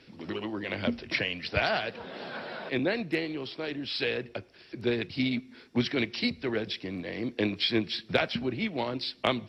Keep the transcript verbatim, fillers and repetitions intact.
We're going to have to change that. And then Daniel Snyder said that he was going to keep the Redskin name, and since that's what he wants, I'm